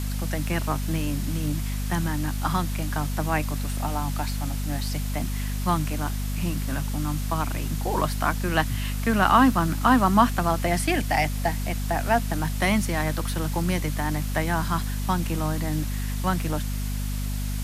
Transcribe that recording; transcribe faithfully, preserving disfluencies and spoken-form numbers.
kuten kerrot, niin, niin tämän hankkeen kautta vaikutusala on kasvanut myös sitten vankilahenkilökunnan pariin. Kuulostaa kyllä, kyllä aivan, aivan mahtavalta ja siltä, että, että välttämättä ensiajatuksella kun mietitään, että jaha, vankiloiden, vankiloista